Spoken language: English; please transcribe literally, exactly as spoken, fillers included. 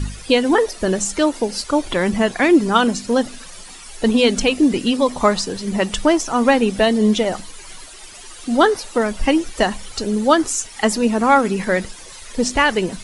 He had once been a skillful sculptor and had earned an honest living, but he had taken the evil courses and had twice already been in jail. Once for a petty theft, and once, as we had already heard, for stabbing a